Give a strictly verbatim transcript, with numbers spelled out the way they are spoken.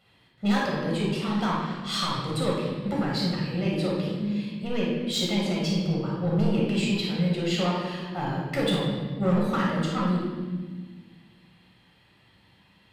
你要懂得去挑到好的作品，不管是哪一类作品，因为时代在进步嘛，我们也必须承认，就是说，呃，各种文化的创意